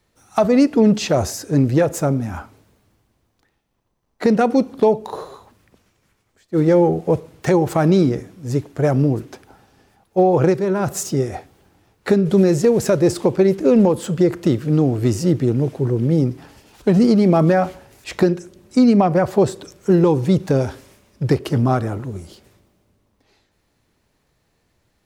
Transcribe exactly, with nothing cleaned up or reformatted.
A venit un ceas în viața mea când a avut loc, știu eu, o teofanie, zic prea mult, o revelație, când Dumnezeu s-a descoperit în mod subiectiv, nu vizibil, nu cu lumini, în inima mea și când inima mea a fost lovită de chemarea Lui.